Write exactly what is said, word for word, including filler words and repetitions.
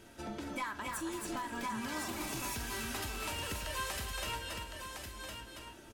دعوتی برای